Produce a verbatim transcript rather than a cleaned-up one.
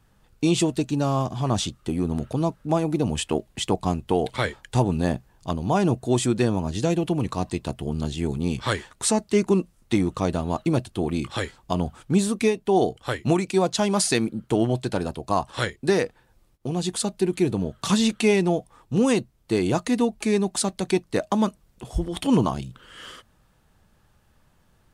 印象的な話っていうのもこんな前置きでもしとしとかんと、はい、多分ねあの前の公衆電話が時代とともに変わっていったと同じように、はい、腐っていくっていう階段は今言った通り、はい、あの水系と森系はちゃいますせと思ってたりだとか、はい、で同じ腐ってるけれども火事系の燃えてやけど系の腐った毛ってあんまほとんどない。